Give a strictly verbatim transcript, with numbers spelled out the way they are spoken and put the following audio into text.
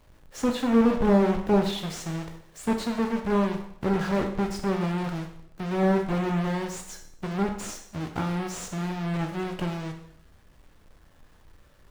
Such a little boy, both, she said. Such a little boy, and the heart beats no longer. The world running last, the lips and eyes smiling never again.